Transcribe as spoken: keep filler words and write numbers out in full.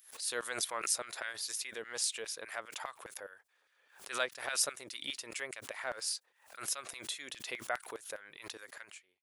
Servants want sometimes to see their mistress and have a talk with her. They like to have something to eat and drink at the house, and something too to take back with them into the country.